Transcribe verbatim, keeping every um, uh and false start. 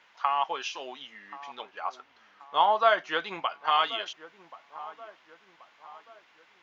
它会受益于品种加成。然后在决定版，它也是。